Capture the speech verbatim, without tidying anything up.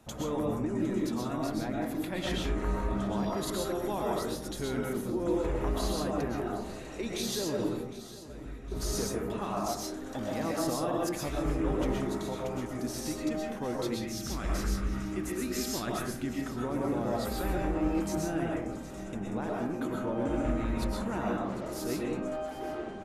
twelve million times magnification. A microscopic virus that turned the world upside down. Each cell of several parts. On the outside, it's covered in nodules topped with distinctive protein spikes. It's these spikes that give the coronavirus family its name. In Latin, corona means crown. See?